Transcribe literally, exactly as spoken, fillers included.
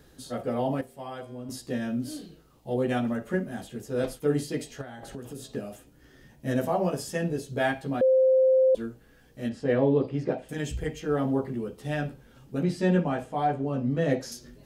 So I've got all my five one stems all the way down to my Printmaster. So that's thirty-six tracks worth of stuff. And if I want to send this back to my and say, oh look, he's got finished picture, I'm working to a temp, let me send him my five one mix.